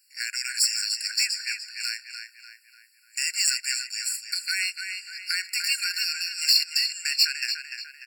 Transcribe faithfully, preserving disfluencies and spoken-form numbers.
Maybe the people, I'm thinking whether you should mention it.